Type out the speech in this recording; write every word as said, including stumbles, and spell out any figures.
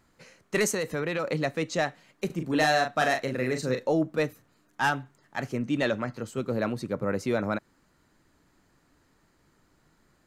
trece de febrero es la fecha estipulada para el regreso de Opeth a Argentina. Los maestros suecos de la música progresiva nos van a